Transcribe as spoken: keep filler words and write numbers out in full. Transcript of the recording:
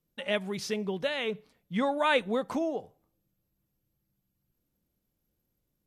every single day, you're right, we're cool.